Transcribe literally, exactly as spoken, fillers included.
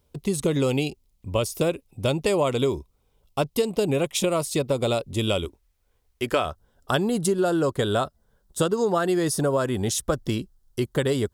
ఛత్తీస్గఢ్లోని బస్తర్, దంతెవాడలు అత్యంత నిరక్షరాస్యత గల జిల్లాలు, ఇక అన్ని జిల్లాల్లోకెల్లా చదువు మానివేసిన వారి నిష్పత్తి ఇక్కడే ఎక్కువ.